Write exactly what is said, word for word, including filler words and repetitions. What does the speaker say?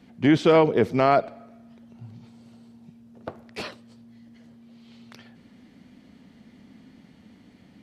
Do so. If not,